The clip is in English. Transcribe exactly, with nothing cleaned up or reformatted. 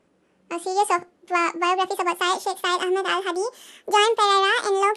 A series of bi biographies about Syed Sheikh Syed Ahmad Al-Hadi, John Pereira and Low